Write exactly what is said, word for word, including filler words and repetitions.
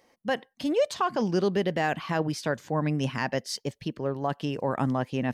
But can you talk a little bit about how we start forming the habits if people are lucky or unlucky enough